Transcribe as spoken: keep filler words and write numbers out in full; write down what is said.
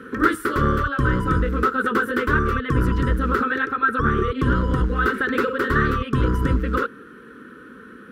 Bristol, I might sound different because I was a nigga. Give me the bitch, you the time coming like a Maserati. You know, walk on, it's a nigga with a light. Glimpse, them figure.